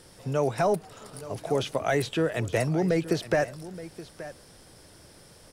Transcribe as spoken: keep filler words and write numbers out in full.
No help, of course, for Eyster, and Ben will make this bet.